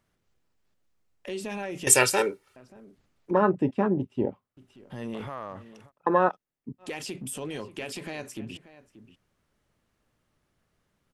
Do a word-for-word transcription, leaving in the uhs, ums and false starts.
Ejderhayı kesersem mantıken bitiyor. Hani ha. Ama gerçek bir sonu yok. Gerçek hayat gibi.